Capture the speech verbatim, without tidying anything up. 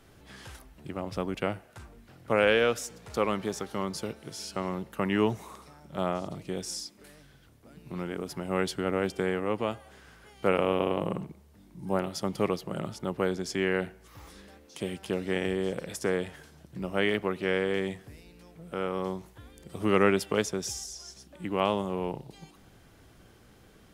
y vamos a luchar. Para ellos todo empieza con, con Yul, uh, que es uno de los mejores jugadores de Europa, pero bueno, son todos buenos. No puedes decir que quiero que este no juegue porque el, el jugador después es igual o